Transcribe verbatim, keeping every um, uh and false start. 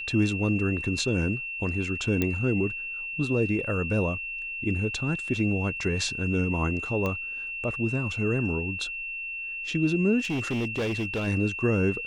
To his wonder and concern, on his returning homeward, was Lady Arabella, in her tight-fitting white dress and ermine collar, but without her emeralds. She was emerging from the gate of Diana's Grove